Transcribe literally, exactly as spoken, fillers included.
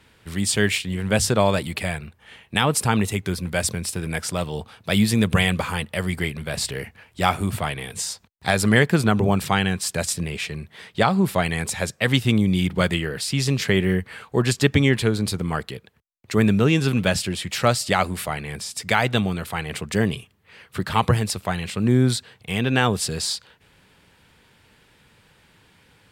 You've researched and you've invested all that you can. Now it's time to take those investments to the next level by using the brand behind every great investor, Yahoo Finance. As America's number one finance destination, Yahoo Finance has everything you need, whether you're a seasoned trader or just dipping your toes into the market. Join the millions of investors who trust Yahoo Finance to guide them on their financial journey. For comprehensive financial news and analysis,